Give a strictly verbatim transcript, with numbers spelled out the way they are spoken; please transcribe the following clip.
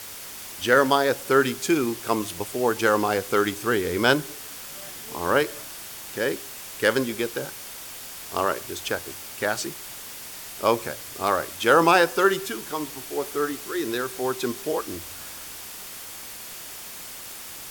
Jeremiah thirty-two comes before Jeremiah thirty-three. Amen? All right. Okay. Kevin, you get that? All right. Just checking. Cassie? Okay. All right. Jeremiah thirty-two comes before thirty-three, and therefore it's important.